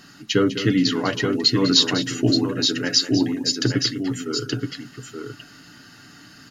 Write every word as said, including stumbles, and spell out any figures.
Joe Kelly's writing was not as straightforward as Rasfordian's typically preferred.